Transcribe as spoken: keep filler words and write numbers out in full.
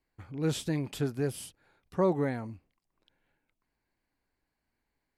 listening to this program.